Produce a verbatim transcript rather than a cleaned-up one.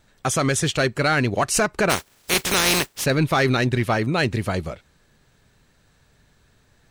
असा message type करा आणि व्हॉट्सअप करा eight nine seven five nine three five nine three five वर.